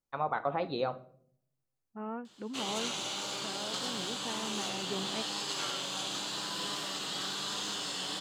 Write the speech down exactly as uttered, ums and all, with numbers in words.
Nam Mô bà có thấy gì không? Ờ, đúng rồi. Trời ơi, tôi nghĩ sao mà dùng